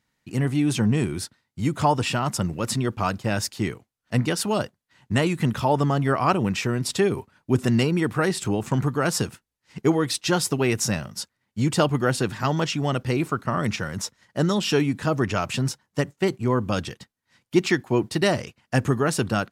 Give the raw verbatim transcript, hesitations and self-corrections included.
Interviews or news, you call the shots on what's in your podcast queue. And guess what? Now you can call them on your auto insurance too, with the Name Your Price tool from Progressive. It works just the way it sounds. You tell Progressive how much you want to pay for car insurance, and they'll show you coverage options that fit your budget. Get your quote today at progressive dot